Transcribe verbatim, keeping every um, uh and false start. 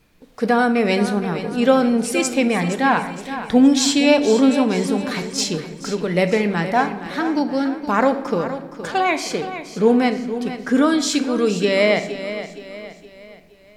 그 다음에 왼손하고 이런 시스템이 아니라 동시에 오른손 왼손 같이, 그리고 레벨마다 한국은 바로크, 클래식, 로맨틱 그런 식으로 이게